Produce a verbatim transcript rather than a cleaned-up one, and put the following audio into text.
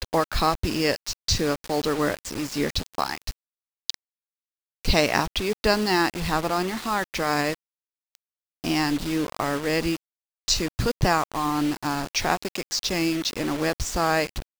or copy it to a folder where it's easier to find. Okay, after you've done that, you have it on your hard drive, and you are ready to put that on uh, Traffic Exchange in a website